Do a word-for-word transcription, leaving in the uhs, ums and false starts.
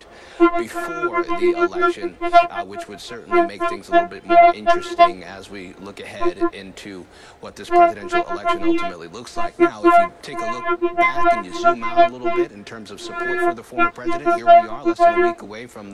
before the election, uh, which would certainly make things a little bit more interesting as we look ahead into what this presidential election ultimately looks like. Now, if you take a look back and you zoom out a little bit in terms of support for the former president, here we are less than a week away from